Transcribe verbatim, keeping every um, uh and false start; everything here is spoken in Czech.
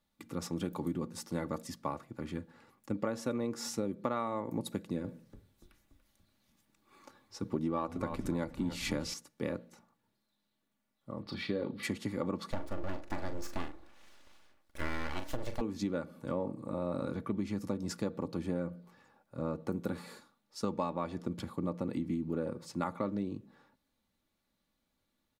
teda samozřejmě covidu a ty se to nějak vrací zpátky, takže ten price earnings vypadá moc pěkně. Se podíváte, tak je to nějaký šest, pět, no, což je u všech těch evropských jak jsem řekl už dříve, jo, řekl bych, že je to tak nízké, protože ten trh se obává, že ten přechod na ten E V bude nákladný,